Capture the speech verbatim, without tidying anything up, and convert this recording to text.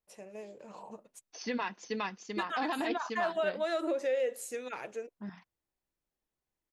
前类的话，骑马，骑马，骑马，哦，他们骑马，哎，还骑马，对，我我有同学也骑马，真的。哎，